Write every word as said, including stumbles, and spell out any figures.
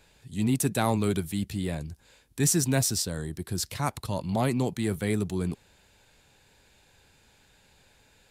You need to download a V P N. This is necessary because CapCut might not be available in